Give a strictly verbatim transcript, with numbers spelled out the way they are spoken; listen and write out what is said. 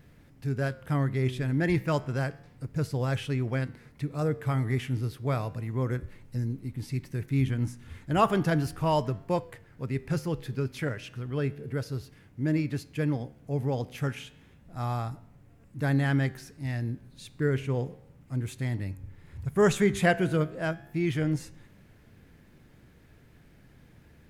to that congregation, and many felt that that epistle actually went to other congregations as well, but he wrote it, in, you can see, to the Ephesians. And oftentimes it's called the book or the epistle to the church, because it really addresses many just general overall church uh, dynamics and spiritual understanding. The first three chapters of Ephesians